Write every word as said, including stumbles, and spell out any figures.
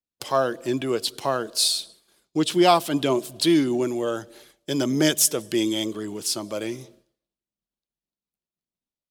part into its parts, which we often don't do when we're in the midst of being angry with somebody.